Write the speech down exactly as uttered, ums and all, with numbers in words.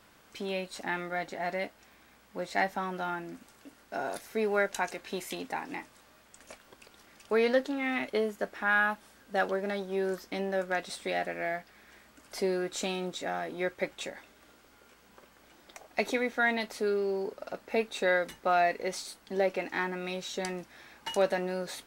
P H M Regedit, which I found on uh, freeware pocket P C dot net. What you're looking at is the path that we're going to use in the registry editor to change uh, your picture. I keep referring it to a picture, but it's like an animation for the new